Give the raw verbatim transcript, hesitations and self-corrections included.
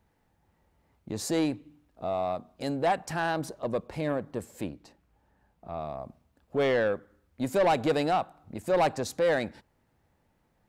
You see, uh, in that times of apparent defeat, uh, where you feel like giving up, you feel like despairing,